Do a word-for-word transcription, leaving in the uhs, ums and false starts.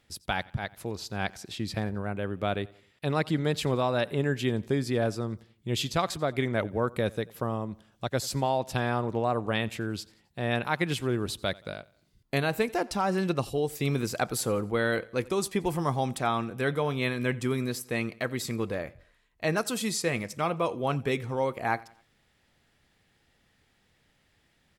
this backpack full of snacks that she's handing around to everybody. And like you mentioned, with all that energy and enthusiasm, you know, she talks about getting that work ethic from like a small town with a lot of ranchers. And I could just really respect that. And I think that ties into the whole theme of this episode where like those people from her hometown, they're going in and they're doing this thing every single day. And that's what she's saying. It's not about one big heroic act.